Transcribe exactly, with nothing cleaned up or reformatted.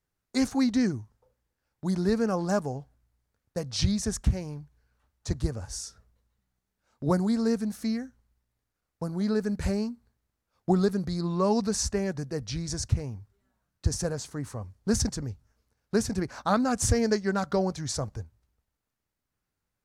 If we do, we live in a level that Jesus came to give us. When we live in fear, when we live in pain, we're living below the standard that Jesus came to set us free from. Listen to me. Listen to me. I'm not saying that you're not going through something.